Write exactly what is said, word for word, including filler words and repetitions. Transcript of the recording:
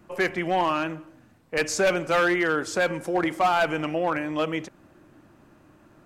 fifty-one at seven thirty or seven forty-five in the morning, let me tell you,